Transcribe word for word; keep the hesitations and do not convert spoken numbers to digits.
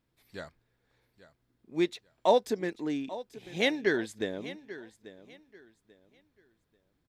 Yeah. Yeah. Which ultimately, ultimately hinders them. Hinders them. Hinders them.